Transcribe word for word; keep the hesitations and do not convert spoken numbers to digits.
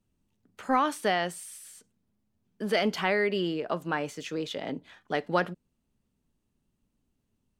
process the entirety of my situation. Like, what